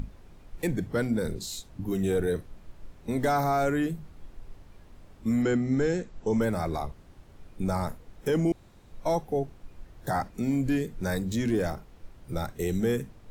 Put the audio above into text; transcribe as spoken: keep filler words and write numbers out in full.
Independence gụnyere ngagharị, mmemme omenala na emume ọkụ ka ndị Naịjirịa na-eme